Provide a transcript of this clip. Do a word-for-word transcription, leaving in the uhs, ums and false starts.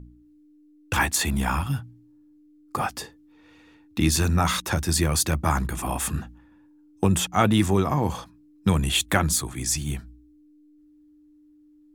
Dreizehn Jahre? Gott, diese Nacht hatte sie aus der Bahn geworfen. Und Adi wohl auch, nur nicht ganz so wie sie.